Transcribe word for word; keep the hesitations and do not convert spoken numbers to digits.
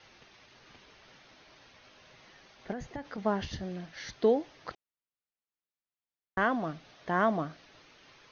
Простоквашино. Что? Кто? Тама, Тама.